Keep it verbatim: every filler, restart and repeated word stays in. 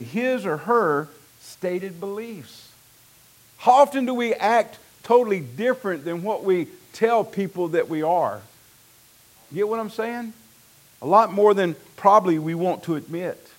his or her stated beliefs? How often do we act totally different than what we tell people that we are? You get what I'm saying? A lot more than probably we want to admit.